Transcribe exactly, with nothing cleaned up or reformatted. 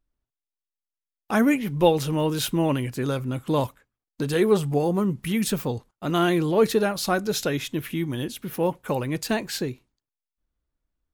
I reached Baltimore this morning at eleven o'clock. The day was warm and beautiful, and I loitered outside the station a few minutes before calling a taxi.